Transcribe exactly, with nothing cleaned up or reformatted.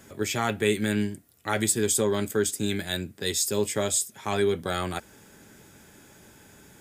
Rashad Bateman, obviously they're still run first team, and they still trust Hollywood Brown.